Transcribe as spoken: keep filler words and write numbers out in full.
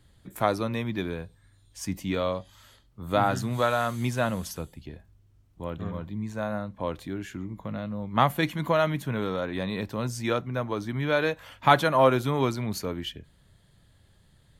فضا نمیده به سیتیا و از اون ورم میزنه استاد دیگه، واردی واردی میزنن، پارتیو رو شروع میکنن و من فکر میکنم میتونه ببره، یعنی احتمال زیاد میدم بازی میبره، هرچند آرزوم بازی مساوی شه.